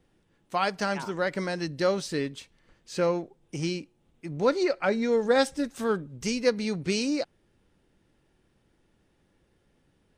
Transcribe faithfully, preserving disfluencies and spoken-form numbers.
five times yeah. the recommended dosage. So he, what do you, are you arrested for D W B?